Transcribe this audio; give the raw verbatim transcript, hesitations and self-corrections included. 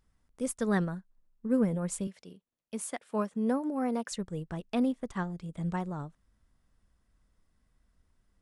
This dilemma, ruin or safety, is set forth no more inexorably by any fatality than by love.